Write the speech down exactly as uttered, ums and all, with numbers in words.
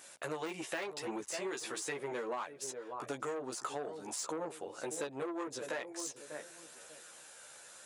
And the lady thanked him with tears for saving their lives, but the girl was cold and scornful and said no words of thanks.